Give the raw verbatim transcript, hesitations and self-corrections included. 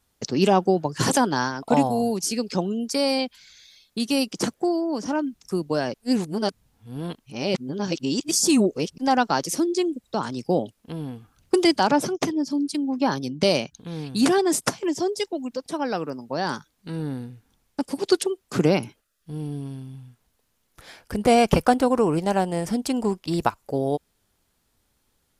또 일하고 막 하잖아. 어. 그리고 지금 경제 이게 자꾸 사람 그 뭐야 이 누나 음, 에 누나 이게 일시오 나라가 아직 선진국도 아니고 음, 근데 나라 상태는 선진국이 아닌데 음, 일하는 스타일은 선진국을 쫓아가려고 그러는 거야. 음, 나 그것도 좀 그래. 음. 근데 객관적으로 우리나라는 선진국이 맞고